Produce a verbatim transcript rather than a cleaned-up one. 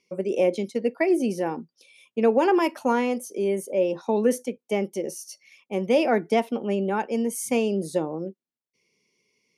over the edge into the crazy zone. You know, one of my clients is a holistic dentist, and they are definitely not in the sane zone.